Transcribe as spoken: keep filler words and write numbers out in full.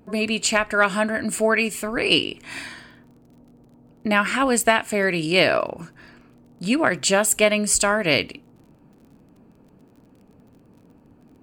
maybe chapter one hundred forty-three. Now, how is that fair to you? You are just getting started.